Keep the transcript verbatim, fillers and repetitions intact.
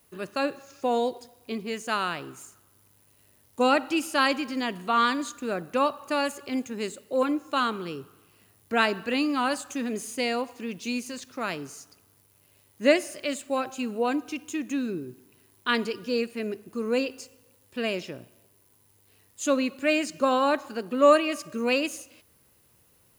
without fault in his eyes. God decided in advance to adopt us into his own family by bringing us to himself through Jesus Christ. This is what he wanted to do, and it gave him great pleasure. So we praise God for the glorious grace